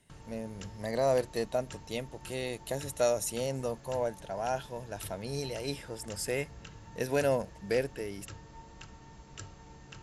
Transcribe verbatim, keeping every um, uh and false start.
Me, me agrada verte tanto tiempo. ¿Qué, qué has estado haciendo? ¿Cómo va el trabajo? ¿La familia? ¿Hijos? No sé. Es bueno verte y